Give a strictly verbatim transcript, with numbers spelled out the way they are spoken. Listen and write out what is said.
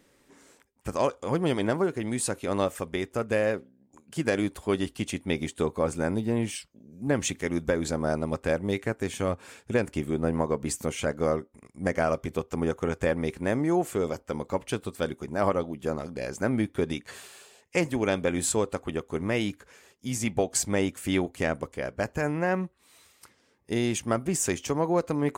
Tehát, hogy mondjam, én nem vagyok egy műszaki analfabéta, de kiderült, hogy egy kicsit mégis tudok az lenni, ugyanis nem sikerült beüzemelnem a terméket, és a rendkívül nagy magabiztossággal megállapítottam, hogy akkor a termék nem jó, fölvettem a kapcsolatot velük, hogy ne haragudjanak, de ez nem működik. Egy órán belül szóltak, hogy akkor melyik EasyBox, melyik fiókjába kell betennem, és már vissza is csomagoltam, amikor